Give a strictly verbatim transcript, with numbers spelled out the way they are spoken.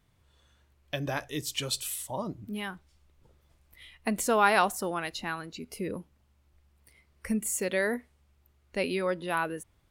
And that it's just fun. Yeah. And so I also want to challenge you too. Consider that your job is